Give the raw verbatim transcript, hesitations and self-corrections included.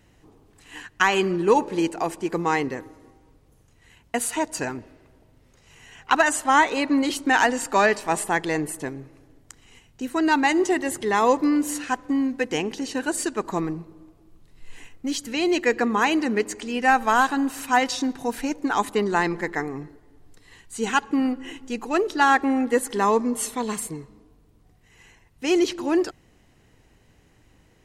Ein Loblied auf die Gemeinde. Es hätte. Aber es war eben nicht mehr alles Gold, was da glänzte. Die Fundamente des Glaubens hatten bedenkliche Risse bekommen. Nicht wenige Gemeindemitglieder waren falschen Propheten auf den Leim gegangen. Sie hatten die Grundlagen des Glaubens verlassen. Wenig Grund